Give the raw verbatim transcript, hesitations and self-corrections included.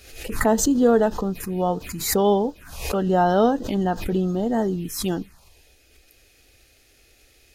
que casi llora con su bautizó goleador en la Primera División.